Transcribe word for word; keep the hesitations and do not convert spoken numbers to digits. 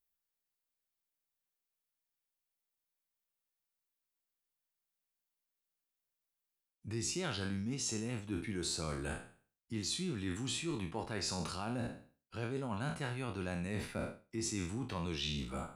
Des cierges allumés s'élèvent depuis le sol. Ils suivent les voussures du portail central, révélant l'intérieur de la nef et ses voûtes en ogive.